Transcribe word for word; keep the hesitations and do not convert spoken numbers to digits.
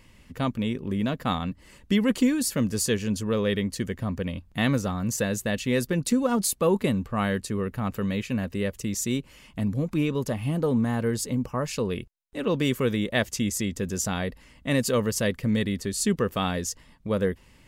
company, Lina Khan, be recused from decisions relating to the company. Amazon says that she has been too outspoken prior to her confirmation at the F T C and won't be able to handle matters impartially. It'll be for the F T C to decide and its oversight committee to supervise whether